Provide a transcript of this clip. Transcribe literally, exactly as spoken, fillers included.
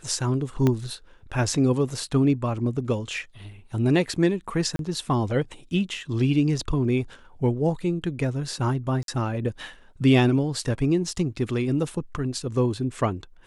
the sound of hooves passing over the stony bottom of the gulch, and the next minute Chris and his father, each leading his pony, were walking together side by side, the animal stepping instinctively in the footprints of those in front.